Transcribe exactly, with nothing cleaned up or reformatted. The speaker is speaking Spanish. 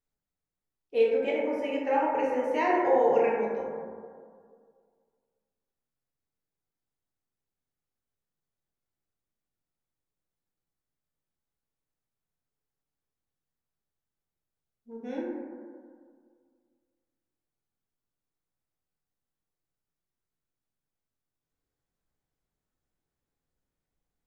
Eh, ¿tú quieres conseguir trabajo presencial o, o remoto? Ujú.